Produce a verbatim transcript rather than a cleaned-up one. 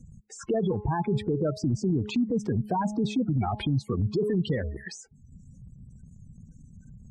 Schedule package pickups and see the cheapest and fastest shipping options from different carriers.